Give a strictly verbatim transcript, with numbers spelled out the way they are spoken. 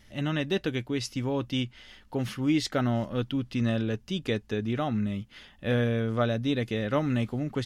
E non è detto che questi voti confluiscano eh, tutti nel ticket di Romney, eh, vale a dire che Romney comunque